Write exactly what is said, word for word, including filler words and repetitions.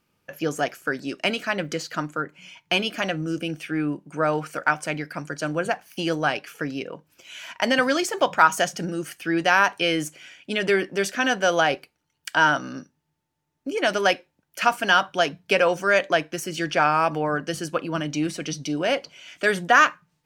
it feels like for you. Any kind of discomfort, any kind of moving through growth or outside your comfort zone, what does that feel like for you? And then a really simple process to move through that is, you know, there, there's kind of the like, um, you know, the like toughen up, like get over it, like this is your job or this is what you want to do, so just do it. There's that